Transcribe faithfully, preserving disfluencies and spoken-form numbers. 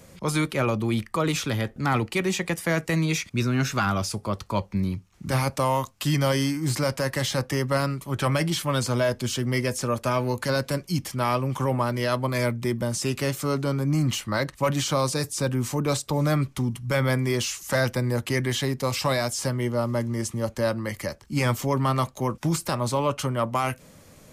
Az ők eladóikkal is lehet náluk kérdéseket feltenni, és bizonyos válaszokat kapni. De hát a kínai üzletek esetében, hogyha meg is van ez a lehetőség még egyszer a Távol-Keleten, itt nálunk, Romániában, Erdélyben, Székelyföldön nincs meg, vagyis az egyszerű fogyasztó nem tud bemenni és feltenni a kérdéseit, a saját szemével megnézni a terméket. Ilyen formán akkor pusztán az alacsonyabb ár